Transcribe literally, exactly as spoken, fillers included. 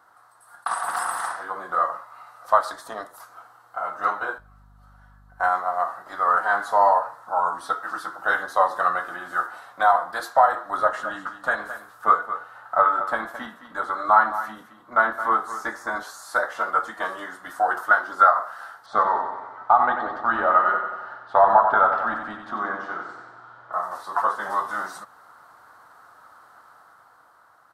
You'll need a five sixteenths uh, drill bit, and uh, either a handsaw or a reciprocating saw is going to make it easier. Now, this pipe was actually ten foot. Out of the ten feet, there's a nine feet, nine foot, six inch section that you can use before it flanges out. So I'm making three out of it. So I marked it at three feet two inches. Uh, so the first thing we'll do is